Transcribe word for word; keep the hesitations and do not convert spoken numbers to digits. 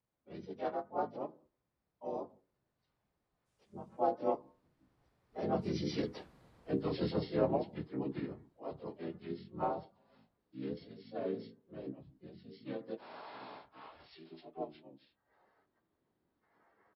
Dice que haga cuatro o más cuatro menos diecisiete. Entonces hacíamos distributivo. cuatro equis más dieciséis menos diecisiete. Sí, los aplausos.